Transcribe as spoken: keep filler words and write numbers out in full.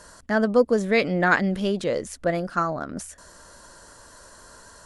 Now, the book was written not in pages, but in columns.